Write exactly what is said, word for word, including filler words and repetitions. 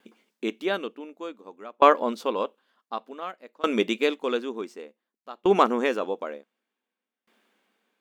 এতিয়া নতুনকৈ ঘগ্ৰাপাৰ অঞ্চলত আপোনাৰ এখন মেডিকেল কলেজো হৈছে, তাতো মানুহে যাব পাৰে।